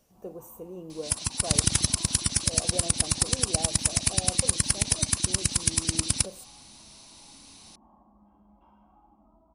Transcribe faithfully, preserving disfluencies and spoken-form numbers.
tutte queste lingue, ok? Eh, ovviamente anche l'inglese, eh, poi ci sono profili di